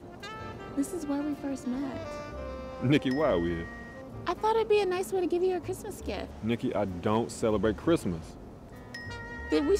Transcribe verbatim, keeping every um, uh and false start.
This is where we first met. Nikki, why are we here? I thought it'd be a nice way to give you a Christmas gift. Nikki, I don't celebrate Christmas. Did we